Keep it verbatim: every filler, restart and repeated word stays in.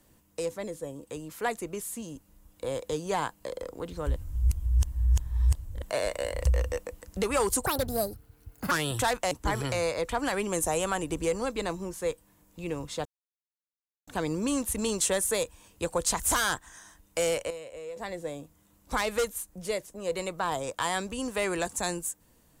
a friend is saying a flight a bit see a year, what do you call it? The way to quite a B A. Private travel arrangements, I am, and the B A no be na who say, you know, shut coming mean to me interest say, you could chata, a kind of saying private jet near any buy. I am being very reluctant